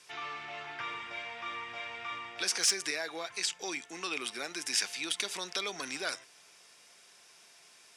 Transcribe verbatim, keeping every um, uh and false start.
La escasez de agua es hoy uno de los grandes desafíos que afronta la humanidad.